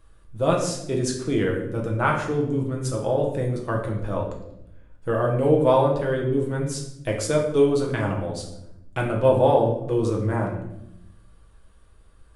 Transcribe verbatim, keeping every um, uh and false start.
Thus, it is clear that the natural movements of all things are compelled. There are no voluntary movements except those of animals, and above all, those of man.